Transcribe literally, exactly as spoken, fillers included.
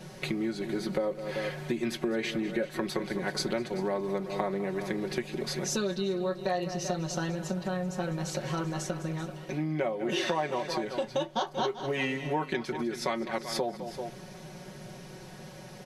Music is about the inspiration you get from something accidental rather than planning everything meticulously. So do you work that into some assignment sometimes, how to mess how to mess something up? No, we try not to. We work into the assignment how to solve them.